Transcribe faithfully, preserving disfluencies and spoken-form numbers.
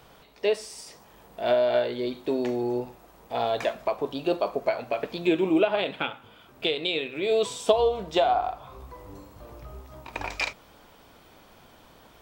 Test uh, iaitu uh, empat puluh tiga, empat puluh empat, empat puluh tiga dululah kan. Ha. Okey, ni Ryusoulja.